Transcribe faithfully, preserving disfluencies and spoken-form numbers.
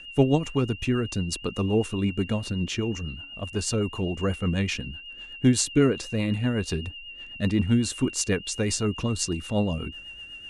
For what were the Puritans but the lawfully begotten children of the so-called Reformation, whose spirit they inherited, and in whose footsteps they so closely followed?